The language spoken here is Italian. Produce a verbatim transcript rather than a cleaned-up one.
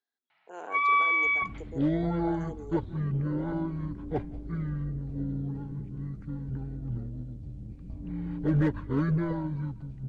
Ah, Giovanni parte per Romagna.